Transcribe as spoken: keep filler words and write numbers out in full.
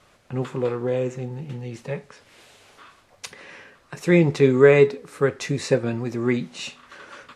an awful lot of rares in, in these decks. A three and two red for a two seven with reach.